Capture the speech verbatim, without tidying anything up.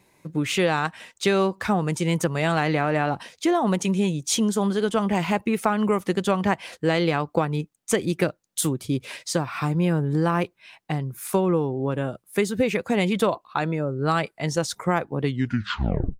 不是啊，就看我们今天怎么样来聊一聊了。就让我们今天以轻松的这个状态 Happy Fun Growth 这个状态来聊关于这一个主题。是、so, 还没有 like and follow 我的 Facebook page 快点去做，还没有 like and subscribe 我的 YouTube channel